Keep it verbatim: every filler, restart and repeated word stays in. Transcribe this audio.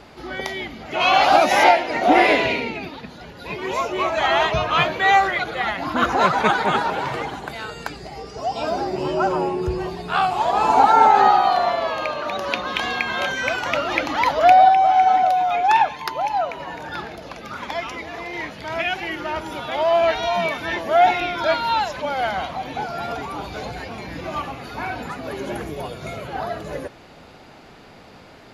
Queen! God save the Queen! Did you see that? I married that!